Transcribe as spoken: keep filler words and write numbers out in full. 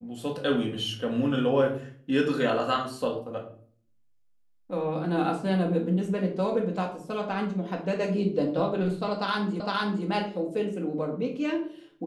بساط قوي، مش كمون اللي هو يطغي على طعم السلطة، لا. اه انا اصلا انا ب- بالنسبه للتوابل بتاعه السلطه عندي محدده جدا. توابل السلطه عندي عندي ملح وفلفل وباربيكيا